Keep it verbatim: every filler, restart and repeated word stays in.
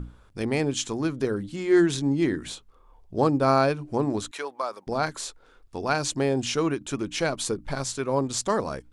They managed to live there years and years. One died, one was killed by the blacks. The last man showed it to the chaps that passed it on to Starlight.